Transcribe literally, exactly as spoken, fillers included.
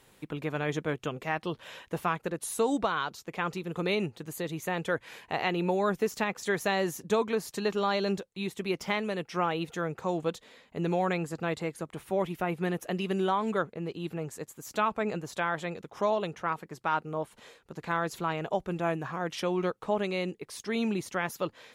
People given out about Dunkettle, the fact that it's so bad they can't even come in to the city centre uh, anymore. This texter says Douglas to Little Island used to be a ten minute drive during COVID. In the mornings it now takes up to forty-five minutes and even longer in the evenings. It's the stopping and the starting. The crawling traffic is bad enough, but the cars flying up and down the hard shoulder, cutting in, extremely stressful.